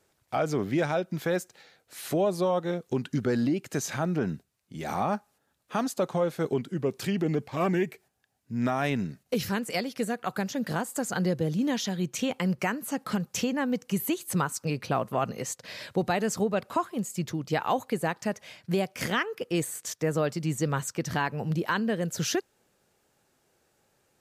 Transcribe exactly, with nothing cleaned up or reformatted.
Also, wir halten fest, Vorsorge und überlegtes Handeln, ja. Hamsterkäufe und übertriebene Panik, nein. Ich fand's ehrlich gesagt auch ganz schön krass, dass an der Berliner Charité ein ganzer Container mit Gesichtsmasken geklaut worden ist. Wobei das Robert-Koch-Institut ja auch gesagt hat, wer krank ist, der sollte diese Maske tragen, um die anderen zu schützen.